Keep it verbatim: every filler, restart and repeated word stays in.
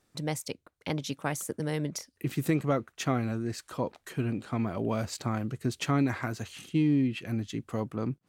domestic energy crisis at the moment. If you think about China, this COP couldn't come at a worse time because China has a huge energy problem.